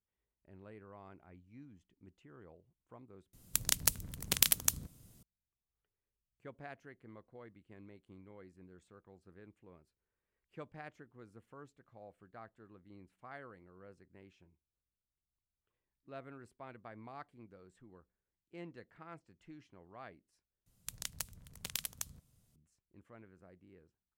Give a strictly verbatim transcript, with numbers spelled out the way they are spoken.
And later on, I used material from those. Kilpatrick and McCoy began making noise in their circles of influence. Kilpatrick was the first to call for Doctor Levine's firing or resignation. Levin responded by mocking those who were into constitutional rights in front of his ideas.